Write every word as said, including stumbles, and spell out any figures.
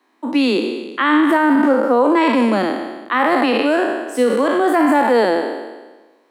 बबी, आं जाहोनफोरखौ नायदोंमोन आरो बेफोर जोबोद मोजां जादों।